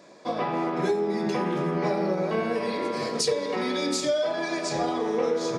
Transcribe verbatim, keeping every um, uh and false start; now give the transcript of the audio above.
Let me give you my life. Take me to church, I worship.